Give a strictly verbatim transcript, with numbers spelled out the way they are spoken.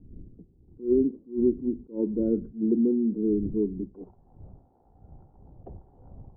trains previously stopped at Limon Railroad Depot.